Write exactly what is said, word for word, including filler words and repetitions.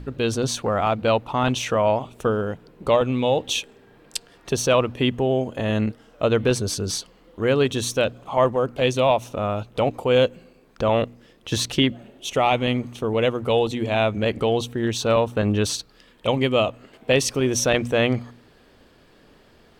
a business where I bale pine straw for garden mulch to sell to people and other businesses. Really just that hard work pays off. Uh, don't quit. Don't just keep striving for whatever goals you have. Make goals for yourself and just don't give up. Basically the same thing.